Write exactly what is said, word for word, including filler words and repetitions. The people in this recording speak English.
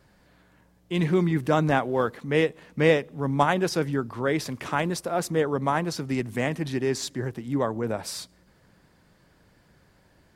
in whom you've done that work. May it, may it remind us of your grace and kindness to us. May it remind us of the advantage it is, Spirit, that you are with us.